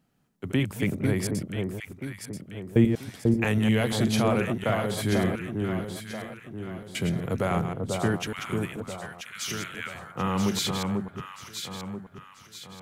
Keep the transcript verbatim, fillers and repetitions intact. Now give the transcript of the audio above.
a big think piece, and you actually charted back to about spirituality, um, which.